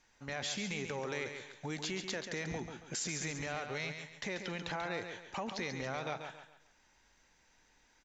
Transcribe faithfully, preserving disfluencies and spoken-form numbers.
များရှိနေတော့လေငွေချေးချက်တဲမှုအစီအစဉ်များတွင်ထည့်သွင်းထားတဲ့ဖောက်သည်များက